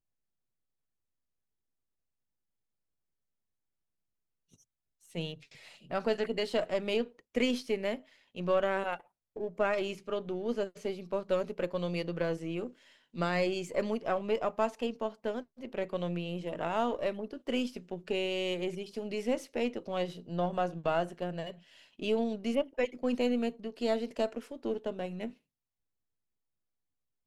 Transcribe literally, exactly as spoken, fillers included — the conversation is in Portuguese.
Sim. É uma coisa que deixa é meio triste, né? Embora o país produza, seja importante para a economia do Brasil, mas é muito, ao, me- ao passo que é importante para a economia em geral, é muito triste, porque existe um desrespeito com as normas básicas, né? E um desrespeito com o entendimento do que a gente quer para o futuro também, né?